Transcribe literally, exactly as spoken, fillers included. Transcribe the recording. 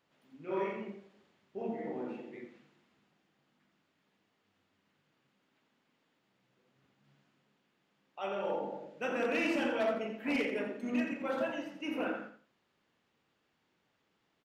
Noi poggiologi, alors, that the reason we have been created, today the question is different.